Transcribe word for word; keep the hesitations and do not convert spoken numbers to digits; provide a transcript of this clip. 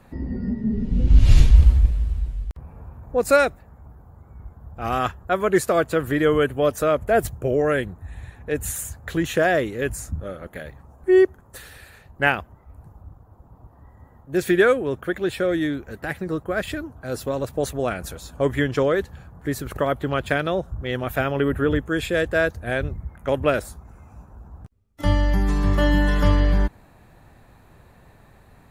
What's up? Ah, everybody starts a video with what's up. That's boring. It's cliche. It's uh, okay. Beep. Now, this video will quickly show you a technical question as well as possible answers. Hope you enjoy it. Please subscribe to my channel. Me and my family would really appreciate that, and God bless.